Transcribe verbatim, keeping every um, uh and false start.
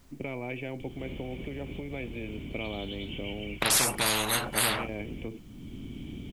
Pra lá já é um pouco mais comum, porque eu já fui mais vezes pra lá, né? Então... Pra São Paulo, né? Uhum. É, então...